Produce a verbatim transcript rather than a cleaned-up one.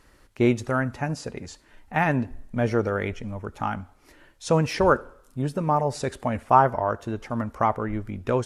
gauge their intensities, and measure their aging over time. So in short, use the Model six point five R to determine proper U V dose